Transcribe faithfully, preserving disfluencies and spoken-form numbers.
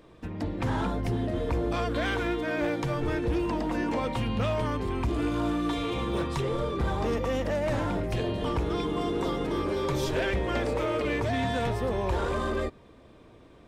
I'm headed there, come and do only what you know how to do. What you know how to do. Check my story, Jesus. Oh.